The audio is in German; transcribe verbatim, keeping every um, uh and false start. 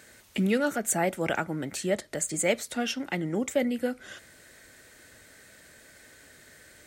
In jüngerer Zeit wurde argumentiert, dass die Selbsttäuschung eine notwendige